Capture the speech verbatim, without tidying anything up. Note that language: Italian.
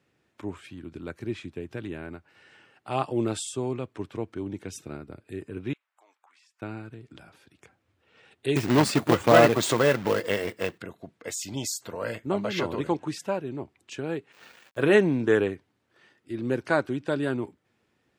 profilo della crescita italiana ha una sola, purtroppo e unica strada, è riconquistare l'Africa. E non si può fare... Questo verbo è, è, è, preoccup- è sinistro, eh? No, no, no, riconquistare no, cioè rendere il mercato italiano